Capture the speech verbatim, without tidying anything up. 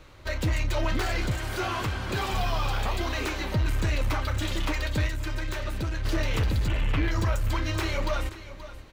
They can't go and make some noise. I wanna hear you from the stands. Competition can't advance cause they never stood a chance. Hear us when you're near us.